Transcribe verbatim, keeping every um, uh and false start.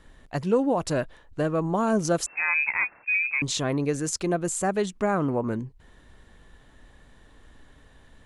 At low water, there were miles of sun shining as the skin of a savage brown woman.